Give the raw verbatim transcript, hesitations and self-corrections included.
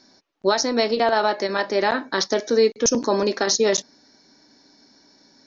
Goazen begirada bat ematera aztertu dituzun komunikazio esparruak.